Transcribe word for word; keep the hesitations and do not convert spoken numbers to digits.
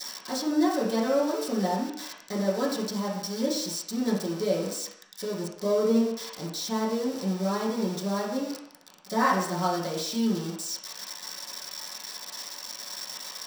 I shall never get her away from them, and I want her to have delicious do-nothing days, filled with boating and chatting and riding and driving. That is the holiday she needs.